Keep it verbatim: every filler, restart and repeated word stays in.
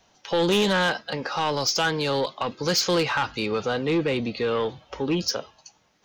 Paulina and Carlos Daniel are blissfully happy with their new baby girl, Polita.